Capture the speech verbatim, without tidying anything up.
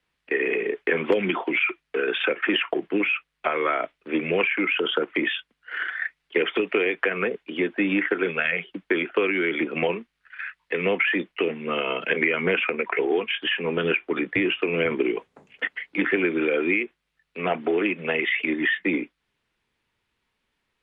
ε, ενδόμηχους ε, σαφείς σκοπούς, αλλά δημόσιους ασαφείς. Και αυτό το έκανε γιατί ήθελε να έχει περιθώριο ελιγμών εν ώψη των ενδιαμέσων εκλογών στις Ηνωμένες Πολιτείες τον Νοέμβριο. Ήθελε δηλαδή να μπορεί να ισχυριστεί